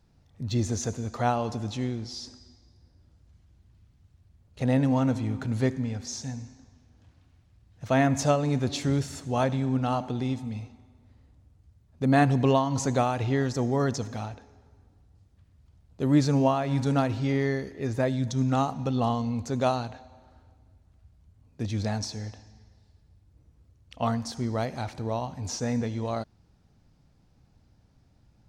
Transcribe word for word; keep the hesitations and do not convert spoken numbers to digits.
Jesus said to the crowds of the Jews, "Can any one of you convict me of sin? If I am telling you the truth, why do you not believe me? The man who belongs to God hears the words of God. The reason why you do not hear is that you do not belong to God." The Jews answered, "Aren't we right, after all, in saying that you are